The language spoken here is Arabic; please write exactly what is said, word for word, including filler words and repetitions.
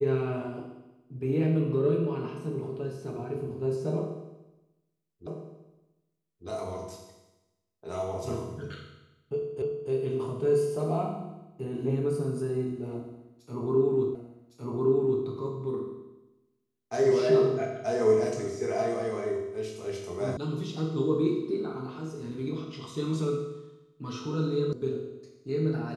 يا بيعمل جرايمه على حسب الخطايا السبعة، عارف الخطايا السبعة؟ لا. لا برضه. لا مرة ال- صعبة. الخطايا السبعة اللي هي مثلا زي ال- الغرور والت- الغرور والتكبر ايوه ايوه. والشهوة. ايوه والقتل والسرقة، ايوه ايوه ايوه، قشطة قشطة ماشي. لا مفيش قتل، هو بيقتل على حسب، يعني بيجيب شخصية مثلا مشهورة اللي هي مقبلة، يعمل